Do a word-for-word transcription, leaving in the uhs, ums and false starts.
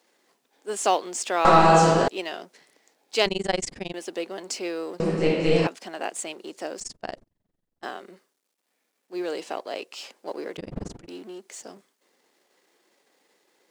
the Salt and Straw, you know, Jenny's Ice Cream is a big one too. They, they have kind of that same ethos, but um, we really felt like what we were doing was pretty unique, so.